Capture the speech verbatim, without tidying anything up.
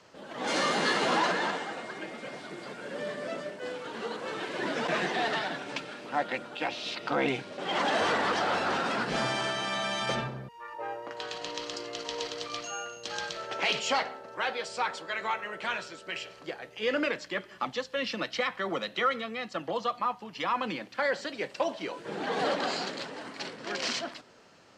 I could just scream. Hey, Chuck, grab your socks. We're gonna go out on a reconnaissance mission. Yeah, in a minute, Skip. I'm just finishing the chapter where the daring young ensign blows up Mount Fujiyama and the entire city of Tokyo.